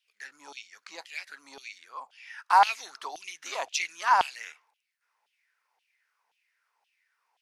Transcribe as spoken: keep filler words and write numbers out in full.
del mio io, chi ha creato il mio io, ha avuto un'idea geniale.